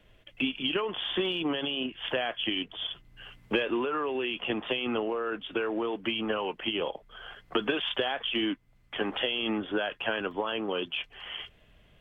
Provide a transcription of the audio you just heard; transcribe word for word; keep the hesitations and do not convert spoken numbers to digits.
you don't see many statutes that literally contain the words, there will be no appeal. But this statute contains that kind of language.